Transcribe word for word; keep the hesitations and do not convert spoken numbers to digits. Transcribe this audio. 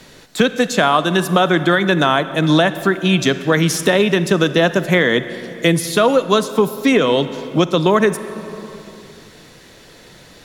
took the child and his mother during the night, and left for Egypt, where he stayed until the death of Herod. And so it was fulfilled what the Lord had